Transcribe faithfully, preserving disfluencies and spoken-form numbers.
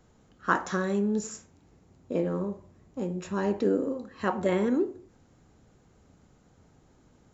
hard times, you know, and try to help them.